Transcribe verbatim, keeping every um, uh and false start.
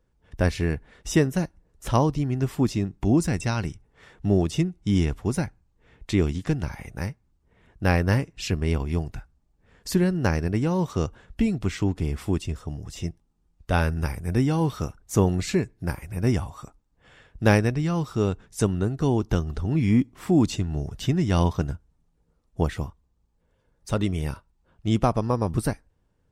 但是现在曹迪民的父亲不在家里，母亲也不在，只有一个奶奶。奶奶是没有用的，虽然奶奶的吆喝并不输给父亲和母亲，但奶奶的吆喝总是奶奶的吆喝，奶奶的吆喝怎么能够等同于父亲母亲的吆喝呢？我说，曹迪民啊，你爸爸妈妈不在，